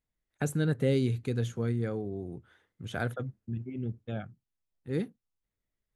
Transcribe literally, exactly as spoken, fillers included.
حاسس ان انا تايه كده شويه ومش عارف ابدا منين وبتاع. ايه؟